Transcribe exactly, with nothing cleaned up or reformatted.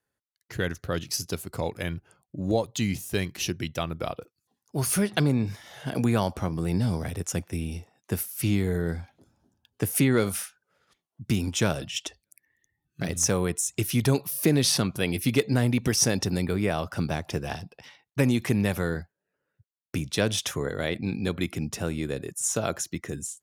creative projects is difficult, and what do you think should be done about it? Well, first, I mean, we all probably know, right? It's like the the fear, the fear of being judged, right? Mm. So it's, if you don't finish something, if you get ninety percent and then go, yeah, I'll come back to that, then you can never be judged for it, right? And nobody can tell you that it sucks because